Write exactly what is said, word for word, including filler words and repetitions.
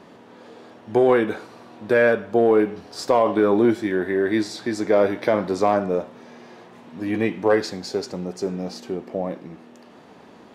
Boyd, Dad Boyd Stogdill Luthier here. He's he's the guy who kind of designed the the unique bracing system that's in this to a point. And